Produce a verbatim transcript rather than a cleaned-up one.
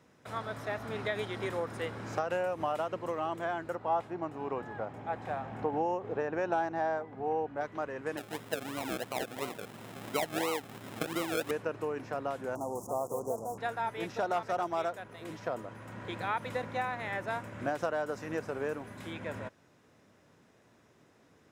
हम एक्सेस मिल जाएगी GT road से? सर हमारा तो प्रोग्राम है, अंडरपास भी मंजूर हो चुका है। अच्छा, तो वो रेलवे लाइन है, वो महकमा रेलवे ने फिक्स करनी है हमारे पास। जब वो बनेंगे बेहतर तो इंशाल्लाह जो है ना वो स्टार्ट हो जाएगा जल्द। आप इंशाल्लाह सर हमारा इंशाल्लाह। ठीक, आप इधर क्या है एज आ? मैं सर एज आ सीनियर सर्वेयर हूँ। ठीक है सर।